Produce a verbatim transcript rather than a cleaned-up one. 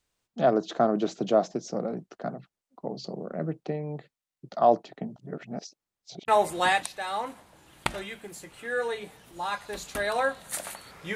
yeah, let's kind of just adjust it so that it kind of goes over everything. With Alt, you can version this. Latch down so you can securely lock this trailer.